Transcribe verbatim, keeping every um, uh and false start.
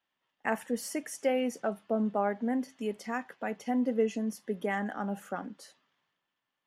After six days of bombardment, the attack by ten divisions began on a front.